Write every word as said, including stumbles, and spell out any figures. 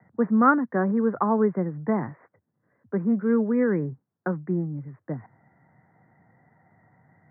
With Monica, he was always at his best, but he grew weary of being at his best.